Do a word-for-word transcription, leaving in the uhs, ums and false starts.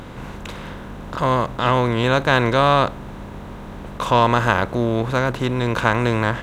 เขาเอาอย่างนี้แล้วกันก็คอมาหากูสักอาทิตย์หนึ่งครั้งหนึ่งนะ